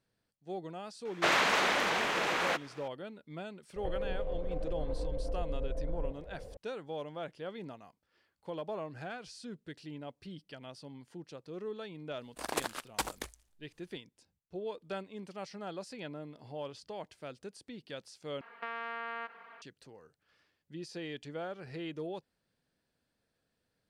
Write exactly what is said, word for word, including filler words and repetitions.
Vågorna såg ju tävlingsdagen, men frågan är om inte de som stannade till morgonen efter var de verkliga vinnarna. Kolla bara de här superklina pikarna som fortsatte att rulla in där mot stenstranden. Riktigt fint. På den internationella scenen har startfältet spikats för Chip Tour. Vi säger tyvärr hej då